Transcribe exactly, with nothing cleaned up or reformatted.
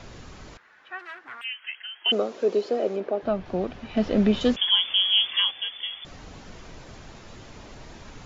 Producer and importer of gold, has ambitious